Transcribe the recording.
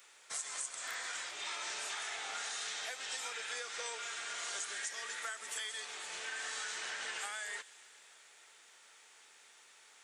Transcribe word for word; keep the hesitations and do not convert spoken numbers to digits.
Everything on the vehicle has been totally fabricated. I